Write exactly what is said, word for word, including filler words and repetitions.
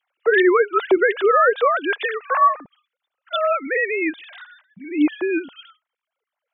Anyway, let's get back to it. Alright, so where this came from? Uh, maybe it's nieces.